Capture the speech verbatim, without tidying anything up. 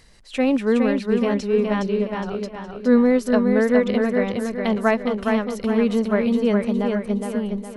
Strange rumors began to be bandied about. Rumors of murdered immigrants and rifled camps in regions where Indians had never been seen.